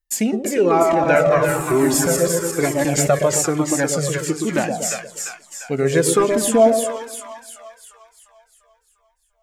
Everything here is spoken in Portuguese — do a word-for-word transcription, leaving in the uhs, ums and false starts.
Sempre lá para dar uma força para quem está passando por essas dificuldades. Por hoje é só, pessoal.